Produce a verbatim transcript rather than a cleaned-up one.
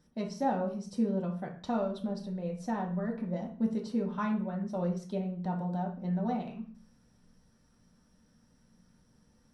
If so, his two little front toes must have made sad work of it, with the two hind ones always getting doubled up in the way.